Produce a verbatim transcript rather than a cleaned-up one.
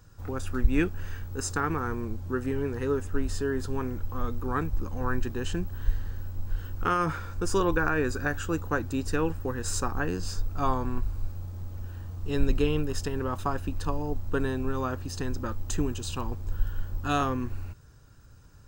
Quest review. This time I'm reviewing the Halo three Series one uh, Grunt, the Orange Edition. Uh, this little guy is actually quite detailed for his size. Um, in the game they stand about five feet tall, but in real life he stands about two inches tall. Um,